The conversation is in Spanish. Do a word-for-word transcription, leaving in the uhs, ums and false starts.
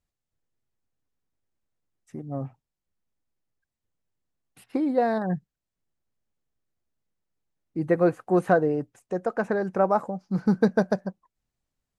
Sí, no. Sí, ya. Y tengo excusa de, "Pues, te toca hacer el trabajo".